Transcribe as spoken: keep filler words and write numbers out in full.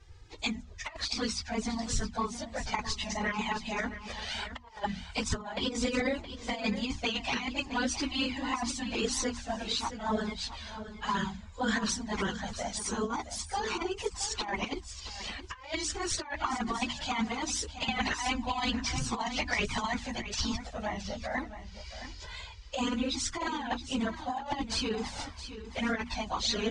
It's actually surprisingly simple zipper texture that I have here. Um, it's a lot easier than you think, and I think most of you who have some basic Photoshop knowledge um, will have some good luck with this. So let's go ahead and get started. I'm just going to start on a blank canvas, and I'm going to select a gray color for the teeth of our zipper. And you're just going to, you know, pull out a tooth in a rectangle shape.